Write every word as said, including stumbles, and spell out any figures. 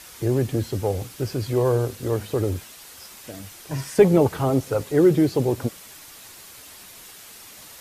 Irreducible. This is your your sort of okay. signal concept. Irreducible.